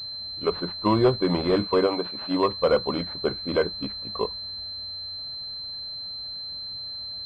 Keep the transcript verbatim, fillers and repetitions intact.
Los estudios de Miguel fueron decisivos para pulir su perfil artístico.